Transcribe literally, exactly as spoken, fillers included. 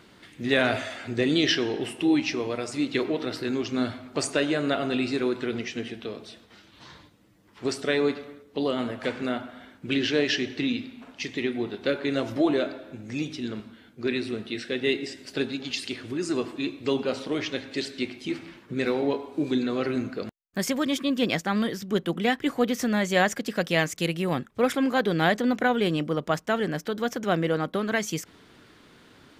Для дальнейшего устойчивого развития отрасли нужно постоянно анализировать рыночную ситуацию, выстраивать планы как на ближайшие три-четыре года, так и на более длительном горизонте, исходя из стратегических вызовов и долгосрочных перспектив мирового угольного рынка. На сегодняшний день основной сбыт угля приходится на Азиатско-Тихоокеанский регион. В прошлом году на этом направлении было поставлено сто двадцать два миллиона тонн российского.